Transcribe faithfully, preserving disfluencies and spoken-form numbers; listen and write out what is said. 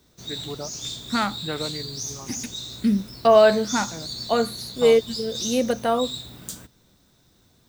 हाँ जगह नहीं मिलती। और हाँ और फिर ये बताओ